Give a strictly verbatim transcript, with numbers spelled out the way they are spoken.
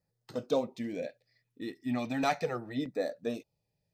but don't do that. You know, they're not going to read that. They